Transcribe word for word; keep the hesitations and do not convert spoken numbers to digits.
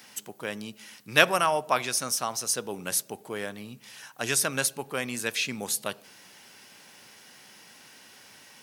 spokojení, nebo naopak, že jsem sám se sebou nespokojený a že jsem nespokojený ze vším ostatním.